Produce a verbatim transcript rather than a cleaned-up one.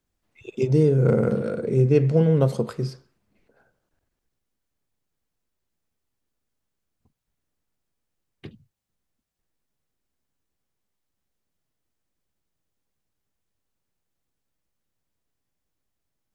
et aider, euh, et aider bon nombre d'entreprises.